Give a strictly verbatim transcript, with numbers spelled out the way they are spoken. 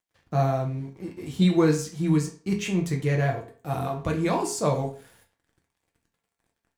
Um, he was he was itching to get out, uh, but he also